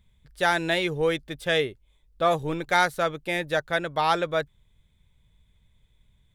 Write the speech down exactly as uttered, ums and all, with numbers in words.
बच्चा नहि होइत छै, तऽ हुनकासभकेँ जखन बाल बच्चा